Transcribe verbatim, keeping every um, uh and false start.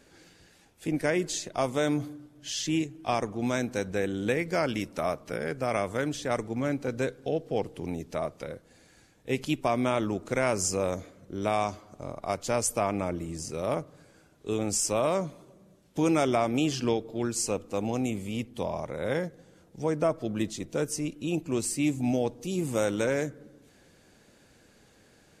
Fiindcă aici avem și argumente de legalitate, dar avem și argumente de oportunitate. Echipa mea lucrează la această analiză, însă până la mijlocul săptămânii viitoare voi da publicității inclusiv motivele